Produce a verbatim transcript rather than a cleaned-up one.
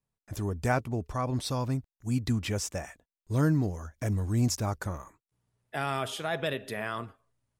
And through adaptable problem solving, we do just that. Learn more at marines dot com. Uh, should I bet it down?